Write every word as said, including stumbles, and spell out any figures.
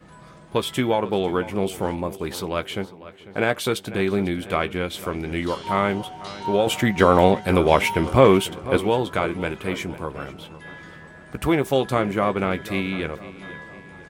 plus two Audible originals from a monthly selection, and access to daily news digests from the New York Times, the Wall Street Journal, and the Washington Post, as well as guided meditation programs. Between a full-time job in I T and a